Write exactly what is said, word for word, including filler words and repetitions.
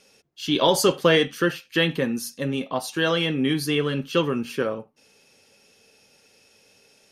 She also played Trish Jenkins in the Australian New Zealand children's show.